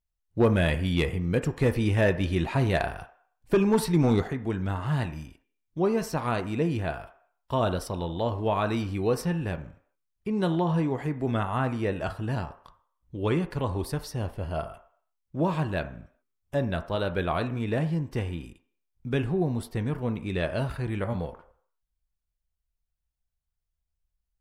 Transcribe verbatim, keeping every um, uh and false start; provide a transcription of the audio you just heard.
وما هي همتك في هذه الحياة؟ فالمسلم يحب المعالي ويسعى إليها. قال صلى الله عليه وسلم: إن الله يحب معالي الأخلاق ويكره سفسافها. واعلم أن طلب العلم لا ينتهي، بل هو مستمر إلى آخر العمر.